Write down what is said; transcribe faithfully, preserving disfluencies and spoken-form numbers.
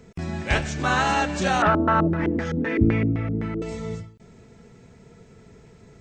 That's my job.